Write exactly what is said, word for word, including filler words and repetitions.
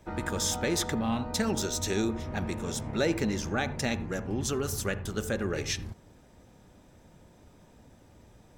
because Space Command tells us to, and because Blake and his ragtag rebels are a threat to the Federation.